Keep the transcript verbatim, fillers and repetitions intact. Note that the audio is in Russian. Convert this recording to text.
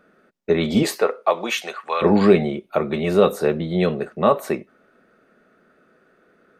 Регистр обычных вооружений Организации Объединенных Наций